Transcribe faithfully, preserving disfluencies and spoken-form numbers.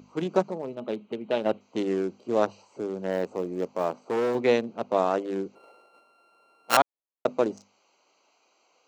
振り方もなんか行ってみたいなっていう気はするね。そういうやっぱ草原、やっぱああいう、あやっぱり